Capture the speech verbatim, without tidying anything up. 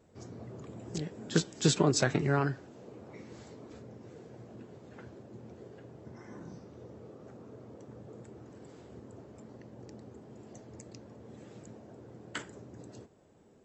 Yeah, just, just one second, Your Honor.